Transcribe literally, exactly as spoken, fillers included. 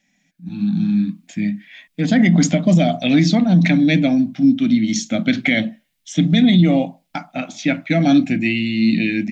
Mm, mm, sì. E sai che questa cosa risuona anche a me da un punto di vista, perché sebbene io ah, ah, sia più amante dei, eh,